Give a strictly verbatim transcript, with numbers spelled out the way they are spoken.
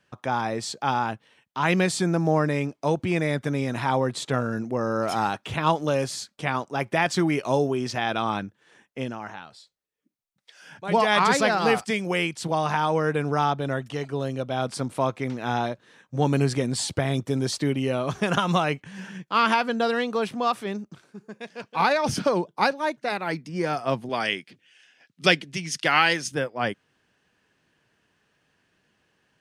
guys. Uh, Imus in the morning, Opie and Anthony and Howard Stern were uh, countless, count like that's who we always had on in our house. My well, dad just I, like uh, lifting weights while Howard and Robin are giggling about some fucking uh, woman who's getting spanked in the studio. And I'm like, I'll have another English muffin. I also, I like that idea of like, like these guys that like,